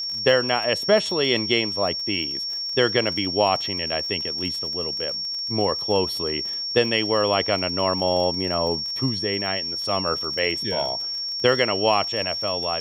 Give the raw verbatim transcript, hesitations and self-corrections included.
they're not, especially in games like these, they're going to be watching it, I think, at least a little bit more closely than they were like on a normal, you know, Tuesday night in the summer for baseball. Yeah. They're going to watch N F L Live